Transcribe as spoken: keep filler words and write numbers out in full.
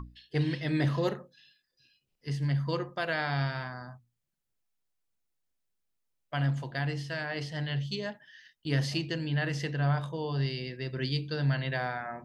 Es, es mejor, es mejor para, para enfocar esa, esa energía y así terminar ese trabajo de, de proyecto de manera